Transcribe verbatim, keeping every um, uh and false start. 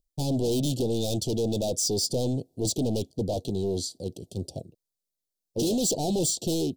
Tom Brady getting entered into that system was going to make the Buccaneers like a contender. Jameis almost carried,